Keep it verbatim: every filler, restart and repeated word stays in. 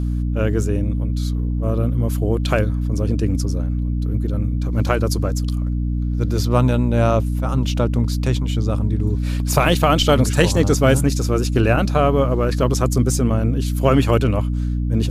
äh, gesehen und war dann immer froh, Teil von solchen Dingen zu sein und irgendwie dann meinen Teil dazu beizutragen. Das waren dann ja veranstaltungstechnische Sachen, die du... Das war eigentlich Veranstaltungstechnik, das war jetzt nicht das, was ich gelernt habe, aber ich glaube, das hat so ein bisschen mein... Ich freue mich heute noch, wenn ich